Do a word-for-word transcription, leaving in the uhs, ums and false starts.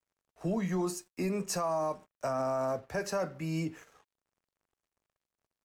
who use inter uh, peta B